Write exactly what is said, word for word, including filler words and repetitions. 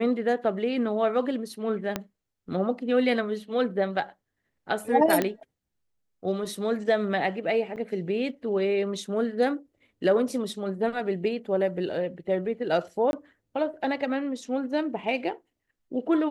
من ده. طب ليه؟ ان هو الراجل مش ملزم. ما هو ممكن يقول لي انا مش ملزم بقى اصرف عليك، ومش ملزم اجيب اي حاجه في البيت، ومش ملزم لو انت مش ملزمه بالبيت ولا بال- بتربيه الاطفال، خلاص انا كمان مش ملزم بحاجه، وكل